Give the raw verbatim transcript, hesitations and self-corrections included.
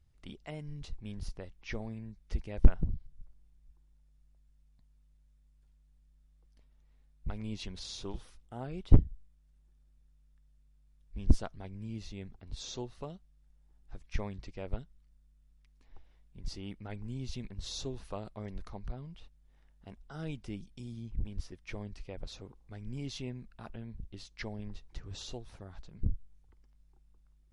The end means they're joined together. Magnesium sulfide means that magnesium and sulfur have joined together. You can see magnesium and sulfur are in the compound, and I D E means they've joined together. So magnesium atom is joined to a sulfur atom.